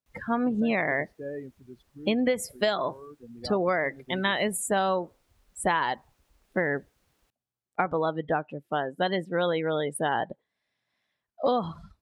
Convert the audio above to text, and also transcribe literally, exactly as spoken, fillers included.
come here in this filth to work, and that is so sad for our beloved Doctor Fuzz. That is really, really sad. Oh,